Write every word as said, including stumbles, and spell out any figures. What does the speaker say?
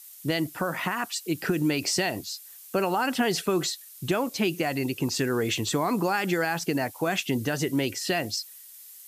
then perhaps it could make sense. But a lot of times folks don't take that into consideration. So I'm glad you're asking that question. Does it make sense?